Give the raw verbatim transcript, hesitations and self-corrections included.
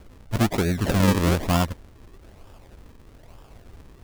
Details can be verified.